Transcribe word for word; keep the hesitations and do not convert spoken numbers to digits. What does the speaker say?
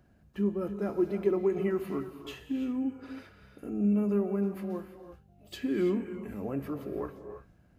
do about that. We did get a win here for two. Another win for two. And a win for four.